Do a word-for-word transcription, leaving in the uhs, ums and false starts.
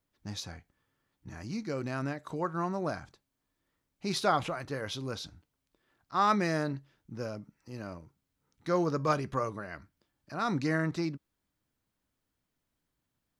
They say, "Now you go down that corridor on the left." He stops right there and says, "Listen, I'm in the, you know, Go With a Buddy program, and I'm guaranteed